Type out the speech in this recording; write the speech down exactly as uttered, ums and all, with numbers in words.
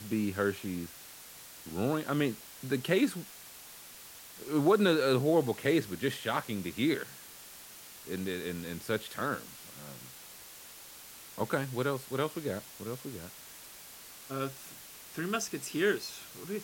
be Hershey's ruin. I mean, the case, it wasn't a, a horrible case, but just shocking to hear in in, in such terms. Um, okay, what else? What else we got? What else we got? Uh, Three Musketeers. What do you